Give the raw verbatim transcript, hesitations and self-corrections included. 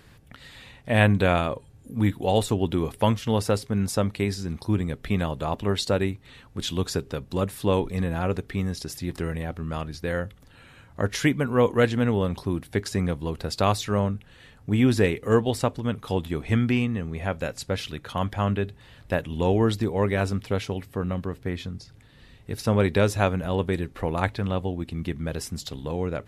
And uh, we also will do a functional assessment in some cases, including a penile Doppler study, which looks at the blood flow in and out of the penis to see if there are any abnormalities there. Our treatment ro- regimen will include fixing of low testosterone. We use a herbal supplement called yohimbine, and we have that specially compounded that lowers the orgasm threshold for a number of patients. If somebody does have an elevated prolactin level, we can give medicines to lower that